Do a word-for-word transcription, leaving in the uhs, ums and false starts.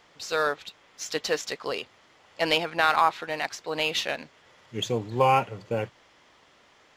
observed statistically, and they have not offered an explanation. There's a lot of that